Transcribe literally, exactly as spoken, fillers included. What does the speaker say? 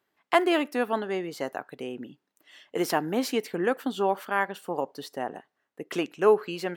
en directeur van de W W Z-academie. Het is haar missie het geluk van zorgvragers voorop te stellen. Dat klinkt logisch en